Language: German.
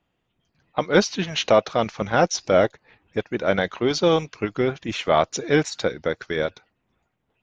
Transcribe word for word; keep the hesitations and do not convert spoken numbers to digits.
Am östlichen Stadtrand von Herzberg wird mit einer größeren Brücke die Schwarze Elster überquert.